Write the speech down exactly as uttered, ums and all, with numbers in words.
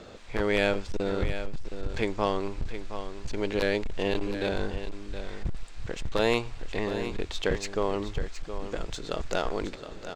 Here we have the, we have the ping pong, ping pong Sigma Jag, and, uh, and uh, press play, press and play, it starts and going, it starts going, bounces off that one. Off that